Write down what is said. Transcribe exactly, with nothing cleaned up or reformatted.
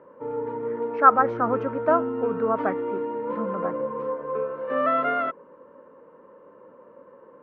সবার সহযোগিতা ও দোয়া প্রার্থী। ধন্যবাদ।